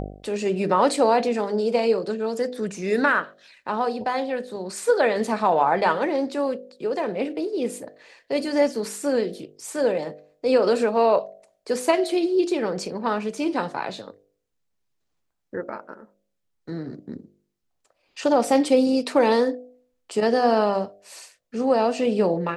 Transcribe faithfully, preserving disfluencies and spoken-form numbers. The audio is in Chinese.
就是羽毛球啊这种，你得有的时候得组局嘛，然后一般是组四个人才好玩，两个人就有点没什么意思，所以就得组四个局四个人。那有的时候就三缺一这种情况是经常发生，是吧？嗯嗯。说到三缺一，突然觉得如果要是有麻